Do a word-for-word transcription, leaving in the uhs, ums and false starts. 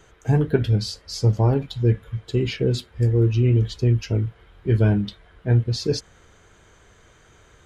"Enchodus" survived the Cretaceous-Paleogene extinction event and persisted.